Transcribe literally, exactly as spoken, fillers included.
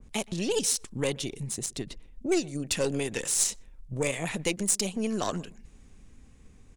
At least, Reggie insisted. Will you tell me this? Where have they been staying in London?